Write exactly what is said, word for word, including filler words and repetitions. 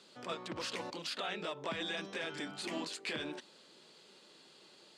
Bald über Stock und Stein, dabei lernt er den Toast kennen.